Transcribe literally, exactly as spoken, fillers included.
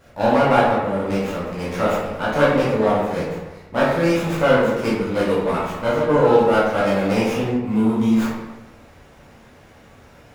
All my life I want to make something, and trust me, I tried to make a lot of things. My creation started as a kid with Lego blocks. As I grew older, I tried animation, movies,